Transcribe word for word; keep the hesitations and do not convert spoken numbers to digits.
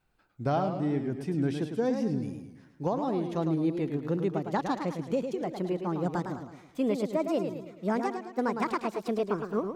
다디가 티너시 짜지니 고마이 저니 예페그 근디바 자타카시 데치라 쳔베톤 여바도 티너시 짜지니 연자 드마 자타카시 쳔베톤